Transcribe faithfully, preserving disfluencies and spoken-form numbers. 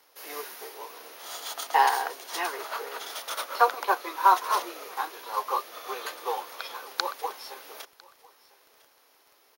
Beautiful woman. Uh, very pretty. Tell me, Kathleen, how, how he and Adele got really launched. What, what's so